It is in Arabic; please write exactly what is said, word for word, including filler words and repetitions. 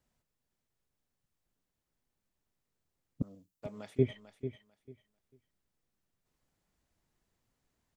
مم. طب ما فيش.